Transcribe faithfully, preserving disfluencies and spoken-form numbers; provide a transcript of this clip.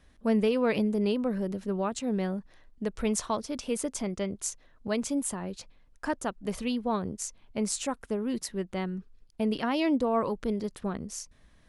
When they were in the neighborhood of the watermill, the prince halted his attendants, went inside, cut up the three wands, and struck the roots with them, and the iron door opened at once.